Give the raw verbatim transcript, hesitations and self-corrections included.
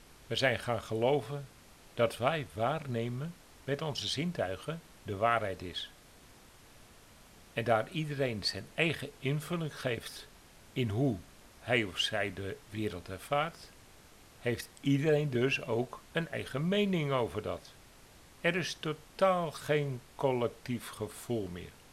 We zijn gaan geloven dat wij waarnemen met onze zintuigen de waarheid is. En daar iedereen zijn eigen invulling geeft in hoe hij of zij de wereld ervaart, heeft iedereen dus ook een eigen mening over dat. Er is totaal geen collectief gevoel meer.